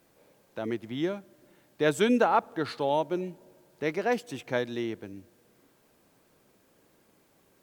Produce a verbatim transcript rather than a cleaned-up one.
damit wir, der Sünde abgestorben, der Gerechtigkeit leben.